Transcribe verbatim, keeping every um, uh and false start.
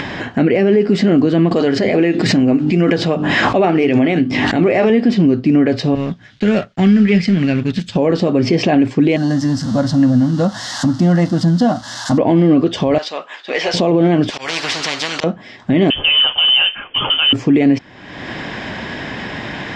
हाम्रो एभालुएट क्वेसनहरुको जम्मा कतिवटा छ एभालुएट क्वेसनको तीनवटा छ अब हामीले हेर्यौं भने हाम्रो एभालुएट क्वेसनको तीनवटा छ तर अननोन रिएक्सन भनेको हाम्रो छ वटा छ भनेपछि यसलाई हामीले फुल्ली एनालाइसिस गर्न सक्ने भन्नु नि त हाम्रो तीनवटा इक्वेसन छ हाम्रो अननोनहरुको छ वटा छ सो यसलाई सल्भ गर्न हामीले छ वटा इक्वेसन चाहिन्छ नि त हैन फुल्ली एनालाइसिस